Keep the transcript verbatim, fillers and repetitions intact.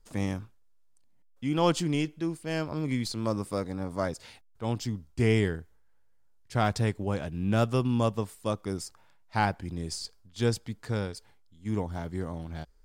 fam. You know what you need to do, fam? I'm going to give you some motherfucking advice. Don't you dare try to take away another motherfucker's happiness just because you don't have your own happiness.